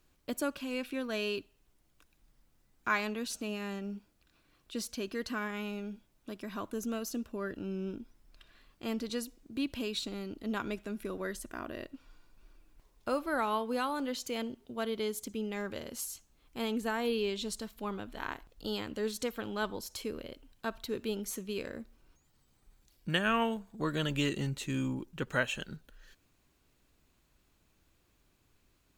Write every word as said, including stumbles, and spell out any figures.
It's okay if you're late. I understand. Just take your time. Like, your health is most important. And to just be patient and not make them feel worse about it. Overall, we all understand what it is to be nervous. And anxiety is just a form of that. And there's different levels to it, up to it being severe. Now we're going to get into depression.